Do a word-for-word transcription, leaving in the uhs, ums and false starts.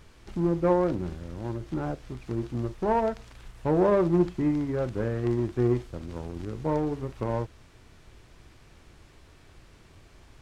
in the door, and there on a mat was sweeping the floor. Oh, wasn't she a daisy? Come roll your bows across.